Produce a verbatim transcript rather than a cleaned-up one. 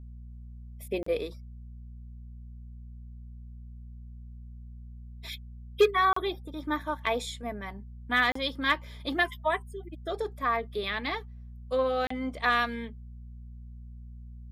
finde ich. Genau, richtig. Ich mache auch Eisschwimmen. Na, also ich mag, ich mag Sport sowieso total gerne und ähm,